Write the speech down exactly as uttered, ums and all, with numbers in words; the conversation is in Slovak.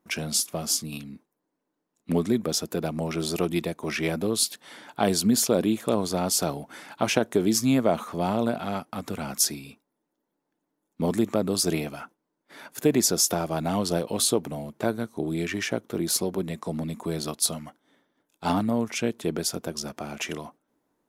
spoločenstva s ním. Modlitba sa teda môže zrodiť ako žiadosť aj v zmysle rýchleho zásahu, avšak vyznieva chvále a adorácii. Modlitba dozrieva. Vtedy sa stáva naozaj osobnou, tak ako u Ježiša, ktorý slobodne komunikuje s Otcom. Áno, Otče, tebe sa tak zapáčilo.